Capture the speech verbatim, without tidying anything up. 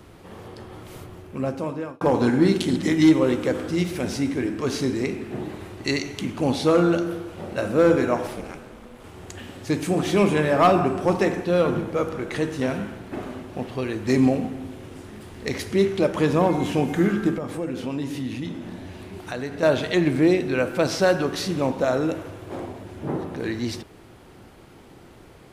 On attendait encore de lui qu'il délivre les captifs ainsi que les possédés et qu'il console la veuve et l'orphelin. Cette fonction générale de protecteur du peuple chrétien contre les démons explique la présence de son culte et parfois de son effigie à l'étage élevé de la façade occidentale que